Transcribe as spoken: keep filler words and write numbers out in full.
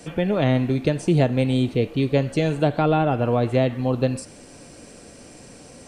menu, and we can see here many effects. You can change the color, otherwise add more than